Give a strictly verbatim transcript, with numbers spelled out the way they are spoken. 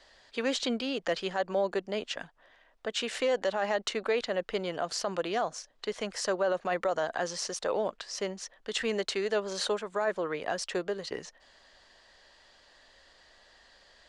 He wished indeed that he had more good nature, but she feared that I had too great an opinion of somebody else to think so well of my brother as a sister ought, since between the two there was a sort of rivalry as to abilities.